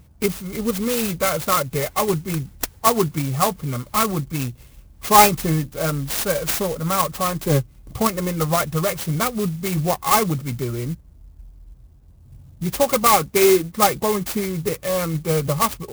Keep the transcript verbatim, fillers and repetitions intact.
if it was me that's out there, I would be, I would be helping them. I would be trying to um, sort them out, trying to point them in the right direction. That would be what I would be doing. You talk about they like going to the um the, the hospital.